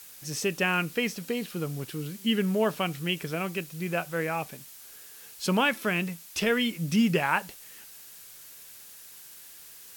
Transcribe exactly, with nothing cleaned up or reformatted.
to sit down face to face with him, which was even more fun for me because I don't get to do that very often. So my friend, Terry D. Dat,